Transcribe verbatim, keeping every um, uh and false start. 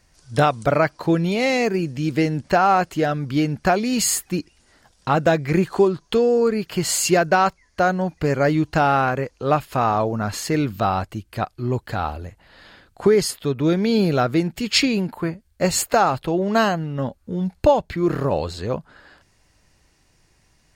Da bracconieri diventati ambientalisti ad agricoltori che si adattano per aiutare la fauna selvatica locale. Questo duemilaventicinque è stato un anno un po' più roseo